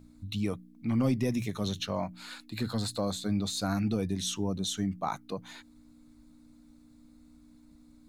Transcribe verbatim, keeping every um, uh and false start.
Dio, non ho idea di che cosa c'ho, di che cosa sto, sto indossando e del suo, del suo impatto.